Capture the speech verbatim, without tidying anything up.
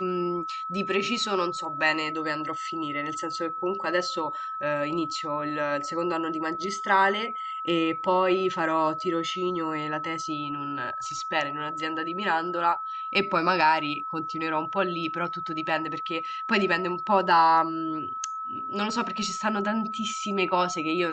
mh, di preciso non so bene dove andrò a finire, nel senso che comunque adesso eh, inizio il, il secondo anno di magistrale e poi farò tirocinio e la tesi in un, si spera, in un'azienda di Mirandola e poi magari continuerò un po' lì, però tutto dipende perché poi dipende un po' da... mh, non lo so perché ci stanno tantissime cose che io